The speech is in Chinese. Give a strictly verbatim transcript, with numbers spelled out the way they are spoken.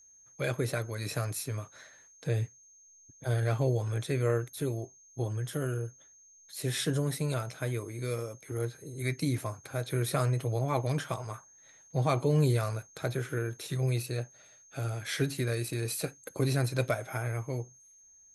我也会下国际象棋嘛。对，嗯，然后我们这边儿就我们这儿，其实市中心啊，它有一个，比如说一个地方，它就是像那种文化广场嘛，文化宫一样的，它就是提供一些呃实体的一些象国际象棋的摆盘，然后